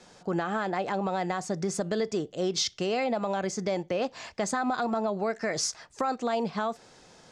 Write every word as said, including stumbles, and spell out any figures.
Kunahan ay ang mga nasa disability, aged care na mga residente kasama ang mga workers, frontline health